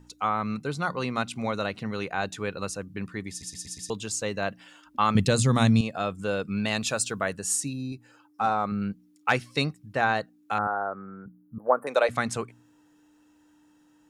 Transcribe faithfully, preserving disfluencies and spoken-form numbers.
Um, there's not really much more that I can really add to it unless I've been previously. We'll just say that um, it does remind me of the Manchester by the Sea. Um, I think that um, one thing that I find so